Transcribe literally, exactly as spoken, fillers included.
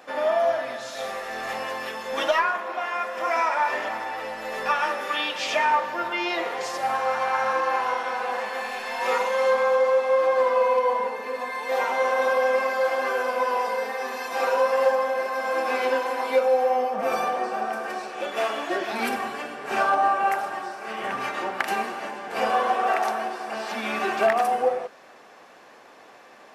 Without my pride, I reach out from the inside. In your presence, the heat, see the tower.